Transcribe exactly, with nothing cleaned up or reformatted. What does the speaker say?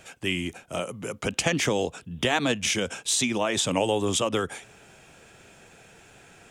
the uh, potential damage uh, sea lice and all of those other